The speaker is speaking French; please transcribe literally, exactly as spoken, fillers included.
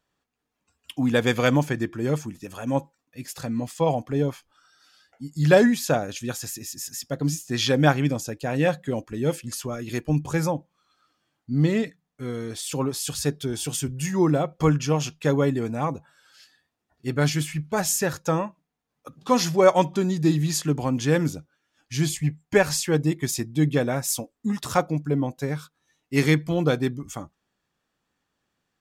où il avait vraiment fait des playoffs, où il était vraiment extrêmement fort en playoffs. Il, il a eu ça. Je veux dire, c'est, c'est, c'est, c'est pas comme si c'était jamais arrivé dans sa carrière qu'en playoffs, il, soit, il réponde présent. Mais euh, sur, le, sur, cette, sur ce duo-là, Paul George, Kawhi Leonard, eh ben, je suis pas certain. Quand je vois Anthony Davis, LeBron James, je suis persuadé que ces deux gars-là sont ultra complémentaires et répondent à des... Enfin,